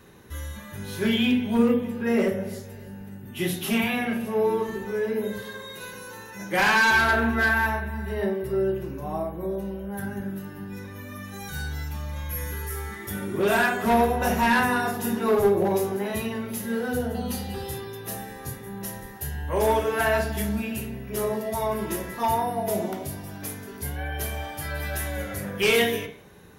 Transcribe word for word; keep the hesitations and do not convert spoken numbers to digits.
Sleep work best, just can't afford the rest. I gotta ride to Denver tomorrow night. Well, I called the house but no one answered. For the last two weeks no one was home. Guess